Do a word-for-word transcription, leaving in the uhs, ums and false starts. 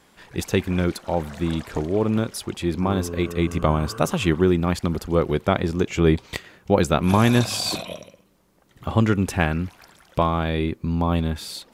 is taking note of the coordinates, which is minus eight eighty by minus. That's actually a really nice number to work with. That is literally, what is that? Minus one hundred ten by minus